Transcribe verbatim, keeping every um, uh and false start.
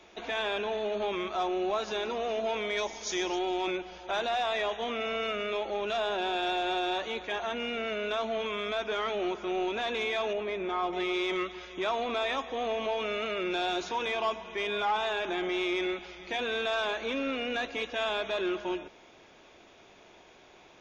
كالوهم أو وزنوهم يخسرون ألا يظن أولئك أنهم مبعوثون ليوم عظيم يوم يقوم الناس لرب العالمين كلا إن كتاب الفجار